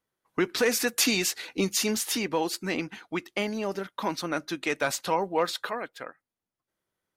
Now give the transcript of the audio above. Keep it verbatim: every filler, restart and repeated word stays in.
Replace the T's in Tim Tebow's name with any other consonant to get a Star Wars character.